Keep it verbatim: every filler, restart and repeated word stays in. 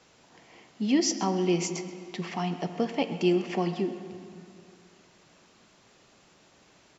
Use our list to find a perfect deal for you.